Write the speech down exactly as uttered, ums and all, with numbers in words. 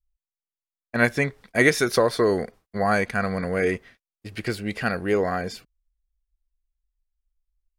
and I think I guess it's also why it kind of went away is because we kind of realized